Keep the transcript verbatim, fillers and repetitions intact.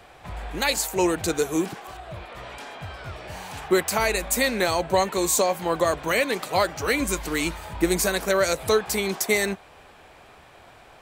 Nice floater to the hoop. We're tied at ten now. Broncos sophomore guard Brandon Clark drains the three, giving Santa Clara a thirteen ten